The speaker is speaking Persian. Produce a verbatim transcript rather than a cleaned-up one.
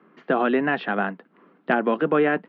استحاله نشوند. در واقع باید